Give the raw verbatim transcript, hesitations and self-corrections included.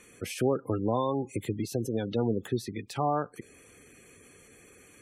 or short or long. It could be something I've done with acoustic guitar.